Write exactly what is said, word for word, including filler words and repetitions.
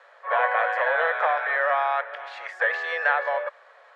Like I told her, call me Rocky. She say she not gon'